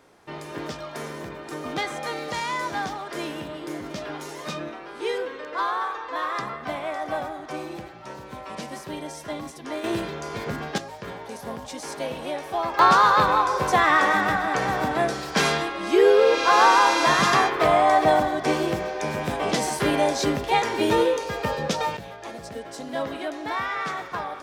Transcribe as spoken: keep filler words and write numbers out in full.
You stay here for all time. You are my melody. You're as sweet as you can be, and it's good to know you're mine.